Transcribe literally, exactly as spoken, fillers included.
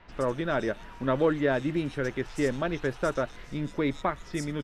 straordinaria, una voglia di vincere che si è manifestata in quei pazzi minuti